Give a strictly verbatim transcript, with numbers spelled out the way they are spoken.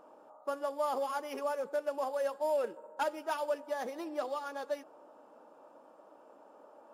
صلى الله عليه وآله وسلم وهو يقول: أبي دعوى الجاهلية وأنا بين